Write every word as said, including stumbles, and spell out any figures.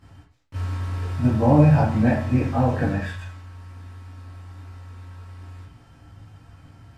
The boy had met the alchemist.